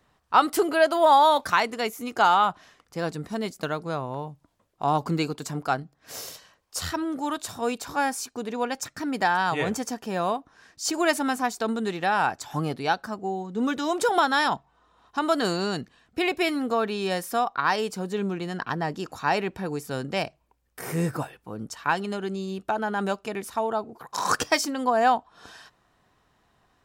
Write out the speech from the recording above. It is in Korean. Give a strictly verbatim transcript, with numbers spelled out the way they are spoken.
아무튼 그래도 뭐 가이드가 있으니까 제가 좀 편해지더라고요. 아 근데 이것도 잠깐. 참고로 저희 처가 식구들이 원래 착합니다. 예. 원체 착해요. 시골에서만 사시던 분들이라 정에도 약하고 눈물도 엄청 많아요. 한 번은 필리핀 거리에서 아이 젖을 물리는 아낙이 과일을 팔고 있었는데 그걸 본 장인어른이 바나나 몇 개를 사오라고 그렇게 하시는 거예요.